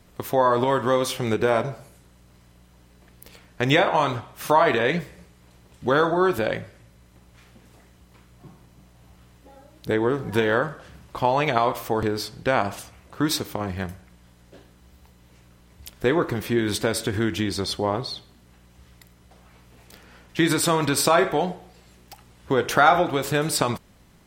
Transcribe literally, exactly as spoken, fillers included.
before our Lord rose from the dead. And yet on Friday, where were they? They were there calling out for his death. Crucify him. They were confused as to who Jesus was. Jesus' own disciple, who had traveled with him some